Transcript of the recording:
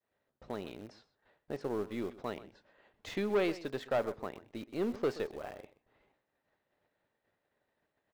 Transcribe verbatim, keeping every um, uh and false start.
planes. Nice little review of planes. Two ways to describe a plane. The implicit way